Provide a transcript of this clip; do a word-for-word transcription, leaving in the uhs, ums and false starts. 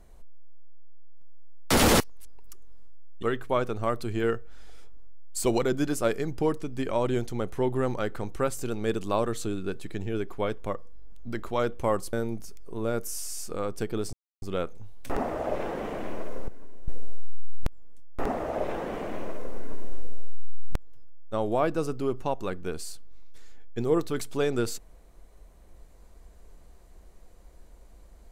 Very quiet and hard to hear. So what I did is I imported the audio into my program, I compressed it and made it louder so that you can hear the quiet part, the quiet parts. And let's uh, take a listen to that. Now, why does it do a pop like this? In order to explain this,